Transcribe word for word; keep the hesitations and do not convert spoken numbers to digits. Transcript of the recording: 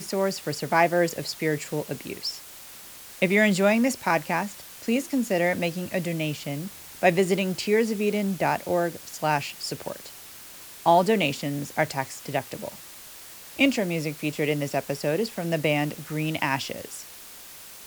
resource for survivors of spiritual abuse. If you're enjoying this podcast, please consider making a donation by visiting tearsofeden.org slash support. All donations are tax deductible. Intro music featured in this episode is from the band Green Ashes.